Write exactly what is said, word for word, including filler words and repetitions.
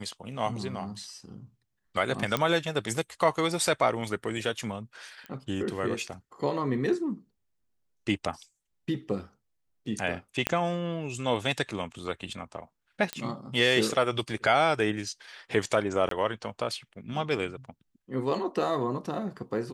Uns pão enormes, enormes. Nossa, Vale a pena. Dá nossa. uma olhadinha depois. Daqui qualquer coisa eu separo uns depois e já te mando. Ah, Que tu vai perfeito. gostar. Qual o nome mesmo? Pipa. Pipa. É. Pipa. Fica uns noventa quilômetros aqui de Natal. Pertinho. E é Nossa, eu, estrada duplicada, eles revitalizaram agora, então tá tipo uma beleza, pô. eu vou anotar, vou anotar. Capaz